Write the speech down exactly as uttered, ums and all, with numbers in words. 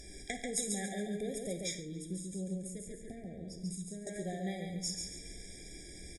Apples from our own birthday trees were stored in separate barrels inscribed with our names.